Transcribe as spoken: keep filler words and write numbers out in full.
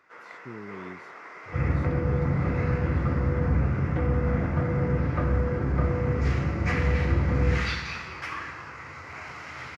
series.